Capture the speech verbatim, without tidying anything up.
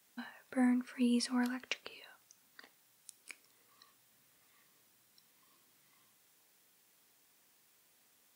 burn, freeze, or electrocute.